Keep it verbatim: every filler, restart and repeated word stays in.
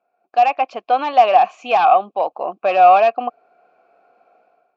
cara cachetona le agraciaba un poco, pero ahora como